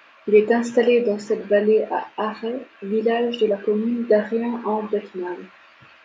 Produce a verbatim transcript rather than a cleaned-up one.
Il est installé dans cette vallée à Arey, village de la commune d'Arrien-en-Bethmale.